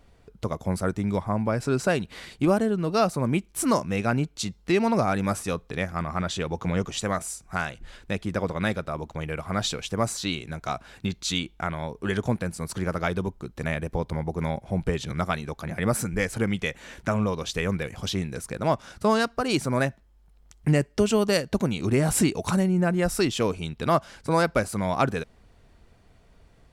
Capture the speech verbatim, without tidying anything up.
とかコンサルティングを販売する際に言われるのが、そのみっつのメガニッチっていうものがありますよってね、あの話を僕もよくしてます。はい。ね、聞いたことがない方は僕もいろいろ話をしてますし、なんかニッチ、あの、売れるコンテンツの作り方ガイドブックってね、レポートも僕のホームページの中にどっかにありますんで、それを見てダウンロードして読んでほしいんですけれども、そのやっぱりそのね、ネット上で特に売れやすい、お金になりやすい商品ってのは、そのやっぱりそのある程度